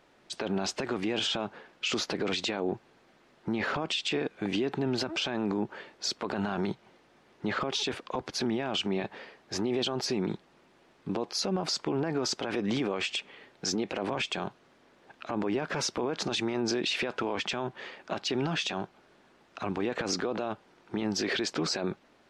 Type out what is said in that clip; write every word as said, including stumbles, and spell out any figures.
czternastego wiersza szóstego rozdziału. Nie chodźcie w jednym zaprzęgu z poganami, nie chodźcie w obcym jarzmie z niewierzącymi, bo co ma wspólnego sprawiedliwość z nieprawością, albo jaka społeczność między światłością a ciemnością, albo jaka zgoda między Chrystusem